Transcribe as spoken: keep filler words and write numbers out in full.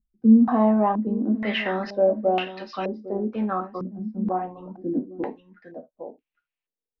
Two high-ranking officials were brought to Constantinople as a warning to the Pope.